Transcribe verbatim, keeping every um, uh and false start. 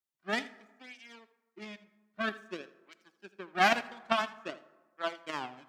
Great to see you in person, which is just a radical concept right now.